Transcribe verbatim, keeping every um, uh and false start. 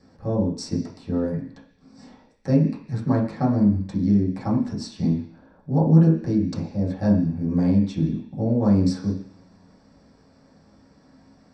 Behold, said the curate, think if my coming to you comforts you, what would it be to have him who made you always with